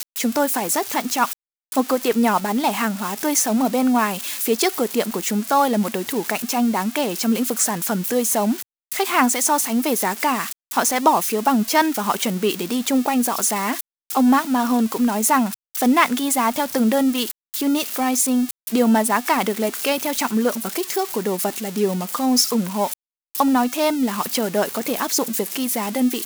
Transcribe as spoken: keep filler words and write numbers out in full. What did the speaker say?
Chúng tôi phải rất thận trọng. Một cửa tiệm nhỏ bán lẻ hàng hóa tươi sống ở bên ngoài, phía trước cửa tiệm của chúng tôi là một đối thủ cạnh tranh đáng kể trong lĩnh vực sản phẩm tươi sống. Khách hàng sẽ so sánh về giá cả, họ sẽ bỏ phiếu bằng chân và họ chuẩn bị để đi chung quanh dọ giá. Ông Mark Mahon cũng nói rằng, vấn nạn ghi giá theo từng đơn vị, unit pricing, điều mà giá cả được liệt kê theo trọng lượng và kích thước của đồ vật là điều mà Coles ủng hộ. Ông nói thêm là họ chờ đợi có thể áp dụng việc ghi giá đơn vị